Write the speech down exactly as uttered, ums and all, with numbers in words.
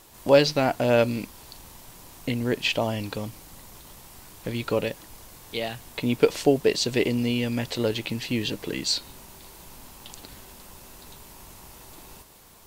Where's that um enriched iron gone? Have you got it? Yeah. Can you put four bits of it in the uh, metallurgic infuser, please?